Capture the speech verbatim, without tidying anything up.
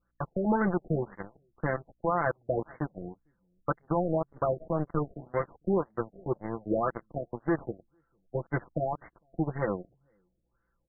A formal invitation transcribed by Sibbald, but drawn up by some persons more skilled than Sibbald in the art of composition, was dispatched to the herald.